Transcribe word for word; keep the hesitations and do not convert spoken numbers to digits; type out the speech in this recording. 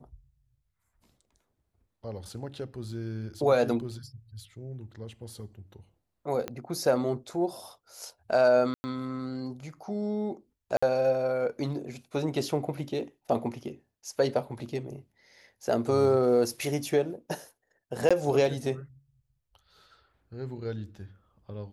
Alors, c'est moi qui a posé, c'est moi Ouais, qui ai donc, posé cette question, donc là, je pense que c'est à ton tour. ouais, du coup, c'est à mon tour. Euh, du coup, euh, une, je vais te poser une question compliquée. Enfin, compliquée. C'est pas hyper compliqué, mais c'est un peu Vas-y. euh, spirituel. Rêve ou Ok, réalité? ouais. Rêve ou réalité? Alors,